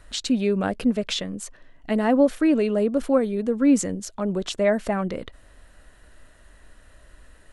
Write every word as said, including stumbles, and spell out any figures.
to you my convictions, and I will freely lay before you the reasons on which they are founded.